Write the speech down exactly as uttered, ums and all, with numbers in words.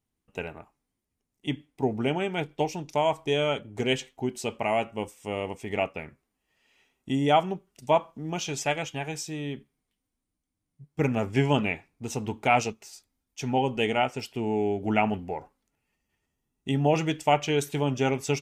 терена. И проблема им е точно това в тези грешки, които се правят в, в играта им. И явно това имаше сякаш някакси пренавиване да се докажат, че могат да играят срещу голям отбор. И може би това, че Стивън Джерард също